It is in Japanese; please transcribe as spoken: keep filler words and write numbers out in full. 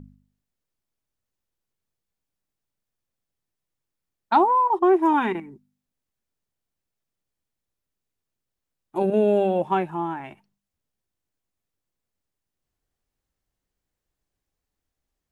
ああ、はいはい。おー、はいはい。